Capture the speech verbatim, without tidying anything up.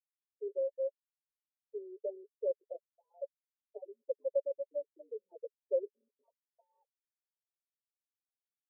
to then feel the best about starting to type of education and how the state impacts that.